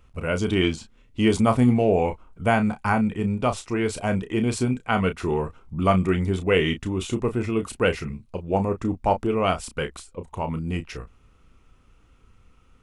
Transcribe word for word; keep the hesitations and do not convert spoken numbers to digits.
but as it is, he is nothing more than an industrious and innocent amateur blundering his way to a superficial expression of one or two popular aspects of common nature.